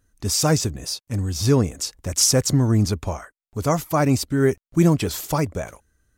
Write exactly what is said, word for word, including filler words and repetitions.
decisiveness, and resilience that sets Marines apart. With our fighting spirit, we don't just fight battle.